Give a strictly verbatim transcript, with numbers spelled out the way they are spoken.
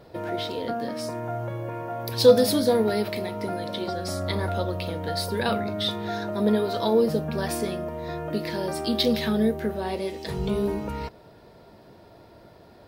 appreciated this. So this was our way of connecting like Jesus in our public campus through outreach. Um, and it was always a blessing because each encounter provided a new